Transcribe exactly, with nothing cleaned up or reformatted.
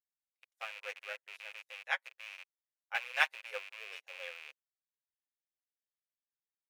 find the right directors and everything. That could be, I mean, that could be a really hilarious